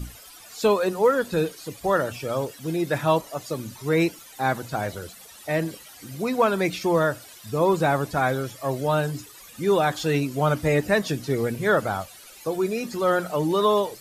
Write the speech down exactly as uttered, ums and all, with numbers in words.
So in order to support our show, we need the help of some great advertisers. And we want to make sure those advertisers are ones you'll actually want to pay attention to and hear about. But we need to learn a little